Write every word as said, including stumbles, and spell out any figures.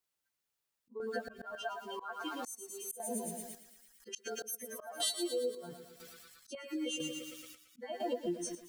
Было продолжал внимательно следить за ним. Ты что-то скрываешь, Кирилла? Я вижу. Дай мне пить.